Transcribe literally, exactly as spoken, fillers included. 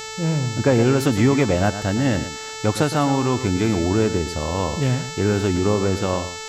음. 그러니까 예를 들어서 뉴욕의 맨하탄은 역사상으로 굉장히 오래돼서 예. 예를 들어서 유럽에서